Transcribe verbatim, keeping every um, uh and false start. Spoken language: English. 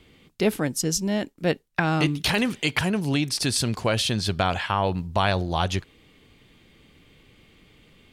difference, isn't it? But um, it kind of it kind of leads to some questions about how biological